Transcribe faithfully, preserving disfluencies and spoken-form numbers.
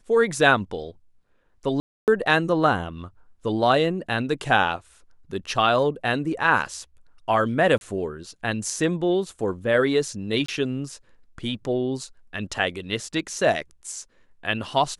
For example, the leopard and the lamb, the lion and the calf, the child and the asp are metaphors and symbols for various nations, peoples, antagonistic sects, and hostile